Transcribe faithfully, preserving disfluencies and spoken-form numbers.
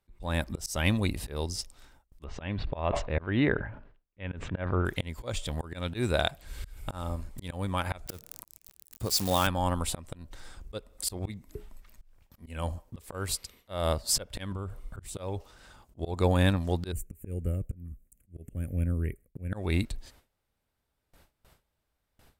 plant the same wheat fields, the same spots every year, and it's never any question we're going to do that. Um, you know, we might have to put some lime on them or something, but so we, you know, the first uh, September or so, we'll go in and we'll disc the field up and we'll plant winter winter wheat.